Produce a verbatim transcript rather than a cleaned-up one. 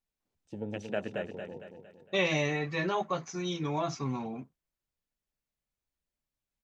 自分が調べたいこと。えー、で、なおかついいのは、その、